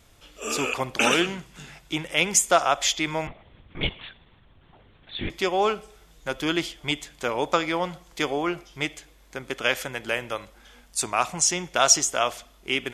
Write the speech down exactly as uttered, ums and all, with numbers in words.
zu Kontrollen in engster Abstimmung mit Südtirol, natürlich mit der Europaregion Tirol, mit den betreffenden Ländern zu machen sind. Das ist auf Ebene